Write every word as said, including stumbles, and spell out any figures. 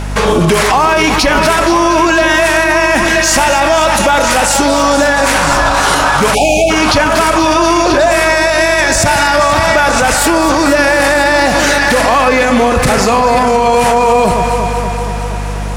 دعایی که قبوله، صلوات بر رسوله. دعایی که قبوله، صلوات بر رسوله. دعای مرتضی